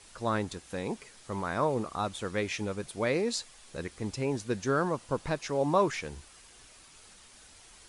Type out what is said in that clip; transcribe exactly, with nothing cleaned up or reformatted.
inclined to think, from my own observation of its ways, that it contains the germ of perpetual motion.